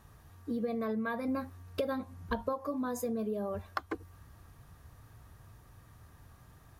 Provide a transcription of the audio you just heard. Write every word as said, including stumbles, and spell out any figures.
y Benalmádena quedan a poco más de media hora.